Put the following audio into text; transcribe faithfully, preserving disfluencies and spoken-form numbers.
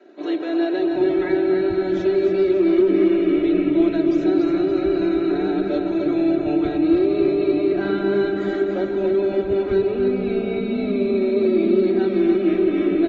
ضربنا لكم عن شيء منه نفسا فكلوه هنيئا فكلوه هنيئا